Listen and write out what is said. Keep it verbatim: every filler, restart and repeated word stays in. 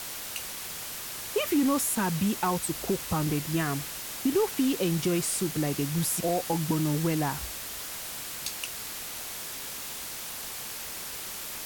If you no sabi how to cook pounded yam, you no fit enjoy soup like egusi or ogbono wella.